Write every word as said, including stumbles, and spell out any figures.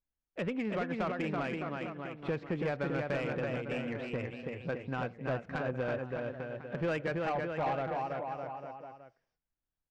I think it's Microsoft being like, like, like just because you have M F A doesn't mean you're safe. That's not, that's kind of the, I feel like that's how products